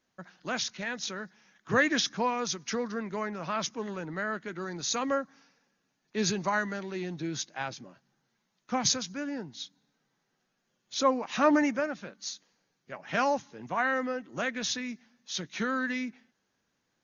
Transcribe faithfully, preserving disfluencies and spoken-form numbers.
less cancer. Greatest cause of children going to the hospital in America during the summer is environmentally induced asthma. Costs us billions. So how many benefits? You know, health, environment, legacy, security,